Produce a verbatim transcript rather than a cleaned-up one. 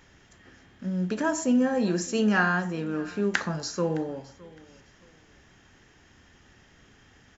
mm because singer you sing ah they will feel console